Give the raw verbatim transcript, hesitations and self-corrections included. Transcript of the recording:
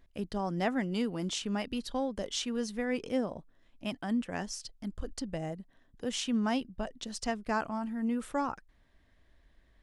A doll never knew when she might be told that she was very ill, and undressed and put to bed, though she might but just have got on her new frock.